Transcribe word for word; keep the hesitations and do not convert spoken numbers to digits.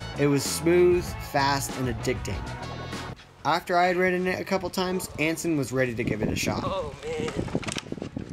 It was smooth, fast, and addicting. After I had ridden it a couple times, Anson was ready to give it a shot. Oh, man.